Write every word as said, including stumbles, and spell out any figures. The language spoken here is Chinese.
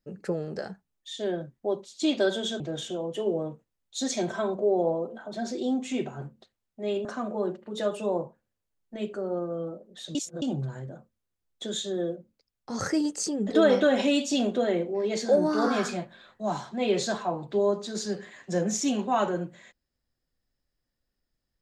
重的。是我记得就是的时候，就我之前看过，好像是英剧吧，那看过一部叫做那个什么镜来的，就是哦，黑镜对吗？对对，黑镜，对我也是很多年哇，前，哇，那也是好多就是人性化的